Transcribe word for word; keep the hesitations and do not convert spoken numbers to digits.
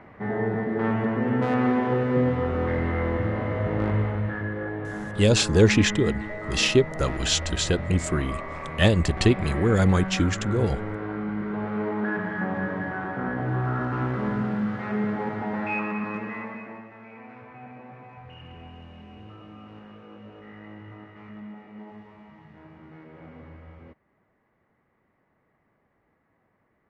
Yes, there she stood, the ship that was to set me free, and to take me where I might choose to go.